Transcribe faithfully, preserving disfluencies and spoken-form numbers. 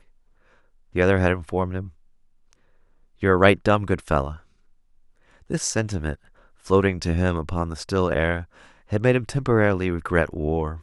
The other had informed him. "You're a right dumb good fella." This sentiment, floating to him upon the still air, had made him temporarily regret war.